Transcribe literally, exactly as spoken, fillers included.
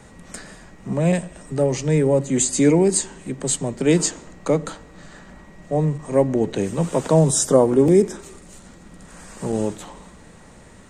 мы должны его отъюстировать и посмотреть, как он работает. Но пока он стравливает, вот,